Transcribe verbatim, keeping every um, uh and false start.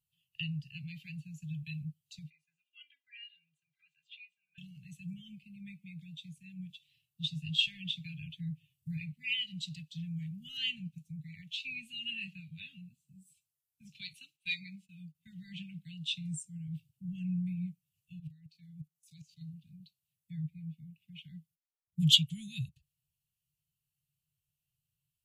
And at my friend's house, it had been two pieces of Wonder Bread and some processed cheese in the middle. And I said, Mom, can you make me a grilled cheese sandwich? And she said, sure. And she got out her rye bread and she dipped it in white wine and put some Gruyere cheese on it. I thought, wow, this is, this is quite something. And so her version of grilled cheese sort of won me over to Swiss food and European food for sure. When she grew up,